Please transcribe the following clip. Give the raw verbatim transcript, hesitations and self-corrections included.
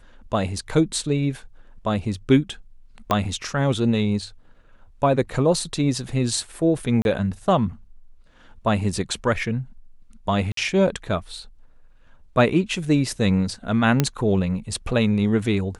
by his coat sleeve, by his boot, by his trouser knees, by the callosities of his forefinger and thumb, by his expression, by his shirt cuffs. By each of these things a man's calling is plainly revealed.